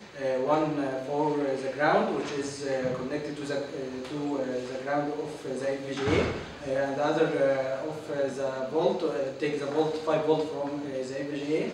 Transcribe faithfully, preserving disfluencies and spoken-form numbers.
Uh, one uh, for uh, the ground, which is uh, connected to the uh, to uh, the ground of uh, the F P G A, uh, and the other uh, of uh, the volt uh, take the volt five volt from uh, the F P G A.